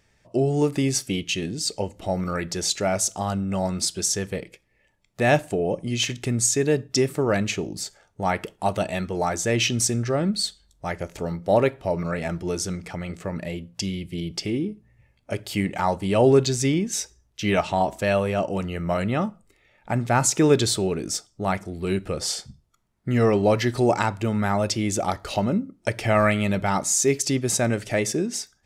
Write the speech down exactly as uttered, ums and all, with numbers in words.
All of these features of pulmonary distress are non-specific. Therefore, you should consider differentials like other embolization syndromes, like a thrombotic pulmonary embolism coming from a D V T, acute alveolar disease due to heart failure or pneumonia, and vascular disorders like lupus. Neurological abnormalities are common, occurring in about sixty percent of cases,